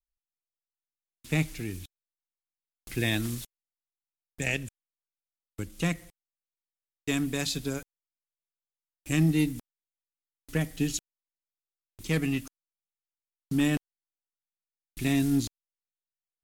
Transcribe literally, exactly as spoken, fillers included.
factories, plans, bad to attack the ambassador and in practice cabinet man plans